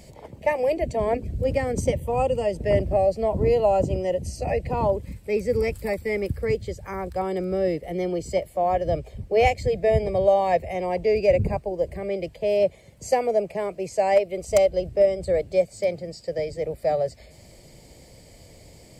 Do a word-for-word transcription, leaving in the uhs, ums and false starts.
Come winter time, we go and set fire to those burn piles, not realising that it's so cold, these little ectothermic creatures aren't going to move, and then we set fire to them. We actually burn them alive, and I do get a couple that come into care. Some of them can't be saved, and sadly burns are a death sentence to these little fellas.